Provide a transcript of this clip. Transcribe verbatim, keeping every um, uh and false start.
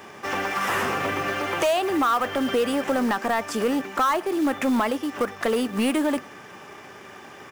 தேனி மாவட்டம் பெரியகுளம் நகராட்சியில் காய்கறி மற்றும் மளிகை பொருட்களை வீடுகளுக்கு